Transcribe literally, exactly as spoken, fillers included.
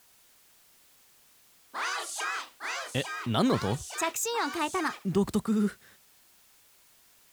え、何の音？着信音変えたの。独特。